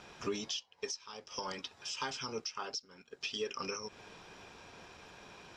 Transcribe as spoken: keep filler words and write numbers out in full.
reached its high point, five hundred tribesmen appeared on the horizon.